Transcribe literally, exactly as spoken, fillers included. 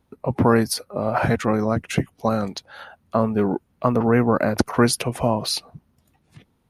operates a hydroelectric plant on the on the river at Crystal Falls.